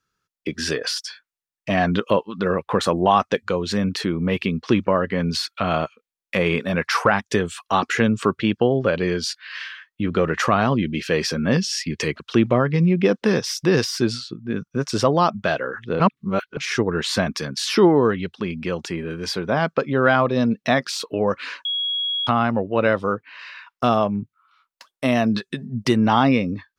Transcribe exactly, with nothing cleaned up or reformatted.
exist. And uh, there are, of course, a lot that goes into making plea bargains uh, a an attractive option for people. That is, you go to trial, you be facing this. You take a plea bargain, you get this. This is this is a lot better. The, a shorter sentence. Sure, you plead guilty to this or that, but you're out in X or time or whatever. Um, and denying